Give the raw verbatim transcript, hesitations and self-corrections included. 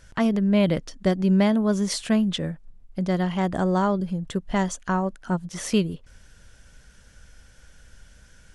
I admitted that the man was a stranger and that I had allowed him to pass out of the city.